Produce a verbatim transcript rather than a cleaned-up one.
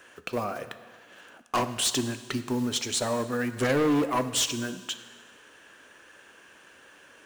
replied. Obstinate people, Mister Sowerberry, very obstinate.